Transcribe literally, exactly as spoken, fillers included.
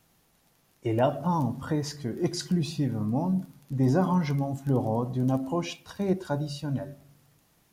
Elle a peint presque exclusivement des arrangements floraux d'une approche très traditionnelle.